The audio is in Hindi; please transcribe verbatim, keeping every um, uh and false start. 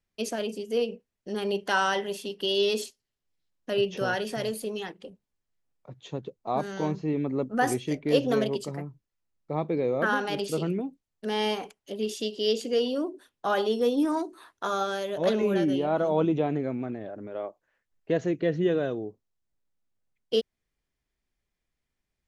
ये सारी चीजें नैनीताल, ऋषिकेश, अच्छा हरिद्वार, ये अच्छा। सारे उसी में आते हैं। अच्छा अच्छा, आप कौन सी मतलब हम्म बस ऋषिकेश एक गए नंबर हो की जगह। कहाँ? कहाँ पे गए हो आप हाँ मैं ऋषि उत्तराखंड में? मैं ऋषिकेश गई हूँ, औली गई हूँ, और ओली। अल्मोड़ा गई हूँ। यार हाँ ओली जाने का मन है यार मेरा। कैसे कैसी जगह है वो?